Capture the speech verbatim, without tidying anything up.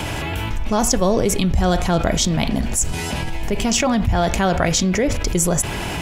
Last of all is impeller calibration maintenance. The Castrol impeller calibration drift is less